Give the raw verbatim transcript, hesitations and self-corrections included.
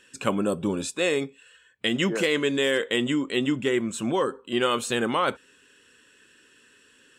coming up doing his thing, and you yeah. came in there and you and you gave him some work. You know what I'm saying? In my